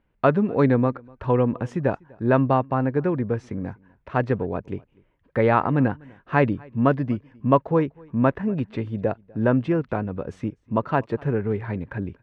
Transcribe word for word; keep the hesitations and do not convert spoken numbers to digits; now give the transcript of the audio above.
ꯑꯗꯨꯝ ꯑꯣꯏꯅꯃꯛ, ꯊꯧꯔꯝ ꯑꯁꯤꯗ ꯂꯝꯕꯥ ꯄꯥꯟꯅꯒꯗꯧꯔꯤꯕꯁꯤꯡꯅ ꯊꯥꯖꯕ ꯋꯥꯠꯂꯤ꯫ ꯀꯌꯥ ꯑꯃꯅ ꯍꯥꯏꯔꯤ ꯃꯗꯨꯗꯤ ꯃꯈꯣꯏ ꯃꯊꯪꯒꯤ ꯆꯍꯤꯗ ꯂꯝꯖꯦꯜ ꯇꯥꯟꯅꯕ ꯑꯁꯤ ꯃꯈꯥ ꯆꯠꯊꯔꯔꯣꯏ ꯍꯥꯏꯅ ꯈꯜꯂꯤ꯫